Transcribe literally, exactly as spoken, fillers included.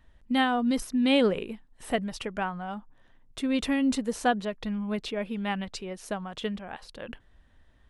"Now, Miss Maylie," said Mister Brownlow, "to return to the subject in which your humanity is so much interested.